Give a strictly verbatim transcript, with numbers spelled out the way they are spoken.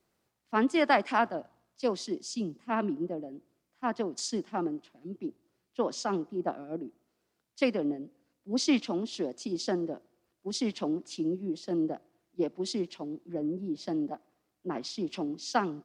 凡接待他的，就是信他名的人，他就赐他们权柄，做上帝的儿女。这个人不是从血气生的，不是从情欲生的，也不是从人意生的，乃是从上